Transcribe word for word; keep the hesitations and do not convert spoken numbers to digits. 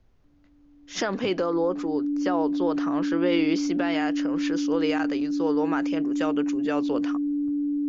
圣佩德罗主教座堂是位于西班牙城市索里亚的一座罗马天主教的主教座堂。